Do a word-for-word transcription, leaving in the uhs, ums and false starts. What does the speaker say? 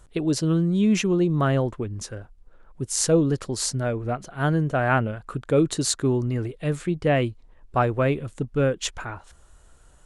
It was an unusually mild winter, with so little snow that Anne and Diana could go to school nearly every day by way of the birch path.